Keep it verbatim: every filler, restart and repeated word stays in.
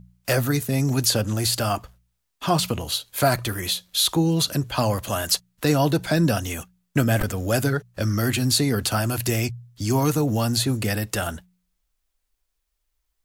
everything would suddenly stop. Hospitals, factories, schools, and power plants, they all depend on you. No matter the weather, emergency, or time of day, you're the ones who get it done.